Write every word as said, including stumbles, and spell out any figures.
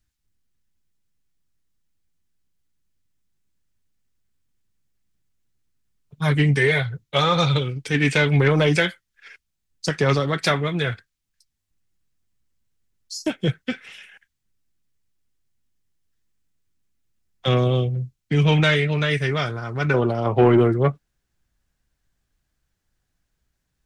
À, kinh tế à? Ờ, thế thì chắc mấy hôm nay chắc chắc kéo dõi bác Trăm lắm nhỉ. Ờ, nhưng hôm nay hôm nay thấy bảo là bắt đầu là hồi rồi đúng không?